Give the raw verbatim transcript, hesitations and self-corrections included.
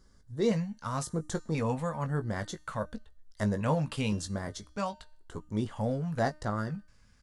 Then Ozma took me over on her magic carpet, and the Gnome King's magic belt took me home that time.